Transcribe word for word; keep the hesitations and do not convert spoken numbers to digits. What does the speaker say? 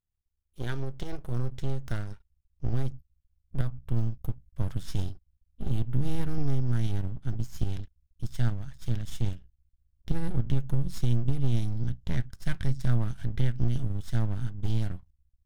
Yamo tin kono tye ka ngwec dok tung poto ceng i dwiro me mairo abicel i cawa acel acel. Tye odiko ceng tye ka ryeny matek cake cawa adek me o cawa abiro.